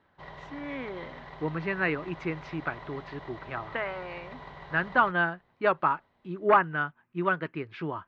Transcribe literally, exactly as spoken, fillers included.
是。我们现在有一千七百多只股票、啊。对。难道呢要把一万呢一万个点数啊